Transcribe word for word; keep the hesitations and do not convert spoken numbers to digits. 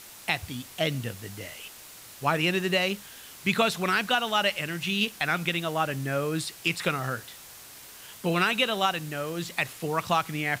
at the end of the day. Why the end of the day? Because when I've got a lot of energy and I'm getting a lot of no's, it's going to hurt. But when I get a lot of no's at four o'clock in the afternoon,